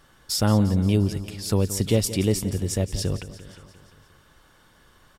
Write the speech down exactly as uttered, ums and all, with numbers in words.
sound and music, so I'd suggest you listen to this episode.